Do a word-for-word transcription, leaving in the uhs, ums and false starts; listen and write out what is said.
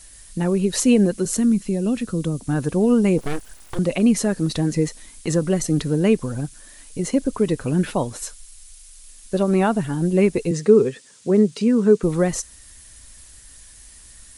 Now we have seen that the semi-theological dogma that all labour, under any circumstances, is a blessing to the labourer, is hypocritical and false. But on the other hand, labour is good when due hope of rest